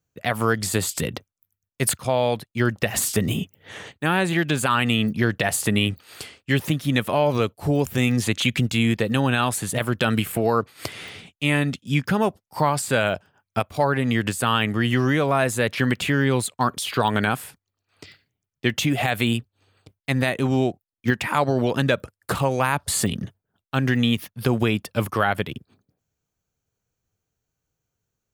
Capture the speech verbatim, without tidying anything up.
ever existed. It's called your destiny. Now, as you're designing your destiny, you're thinking of all the cool things that you can do that no one else has ever done before. And you come across a, a part in your design where you realize that your materials aren't strong enough. They're too heavy, and that it will your tower will end up collapsing underneath the weight of gravity.